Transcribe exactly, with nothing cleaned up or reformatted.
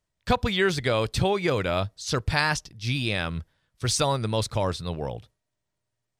A couple years ago, Toyota surpassed G M for selling the most cars in the world.